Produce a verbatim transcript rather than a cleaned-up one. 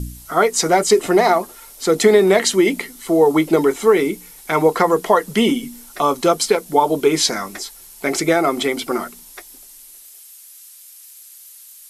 All right, so that's it for now. So tune in next week for week number three, and we'll cover part B of dubstep wobble bass sounds. Thanks again, I'm James Bernard.